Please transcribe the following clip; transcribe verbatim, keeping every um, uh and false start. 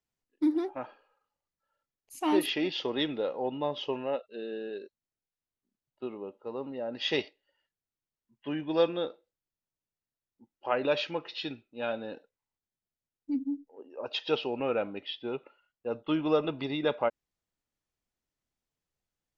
Hı hı. Hah. Bir Sen de şeyi sorayım da ondan sonra e, dur bakalım. Yani şey, duygularını paylaşmak için yani Hı hı. açıkçası onu öğrenmek istiyorum. Ya duygularını biriyle